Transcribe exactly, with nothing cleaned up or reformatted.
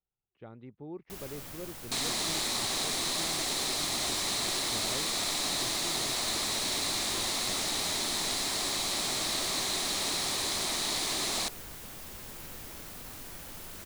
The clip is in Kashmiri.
چاندی پوٗر چھُ بالیشور ضِلعس